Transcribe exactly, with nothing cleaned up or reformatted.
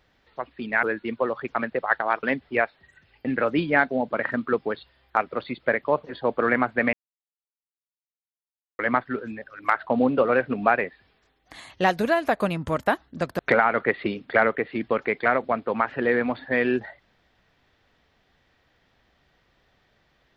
Al final del tiempo, lógicamente, va a acabar dolencias en rodilla, como por ejemplo, pues artrosis precoces o problemas de problemas más común, dolores lumbares. ¿La altura del tacón importa, doctor? Claro que sí, claro que sí, porque claro, cuanto más elevemos el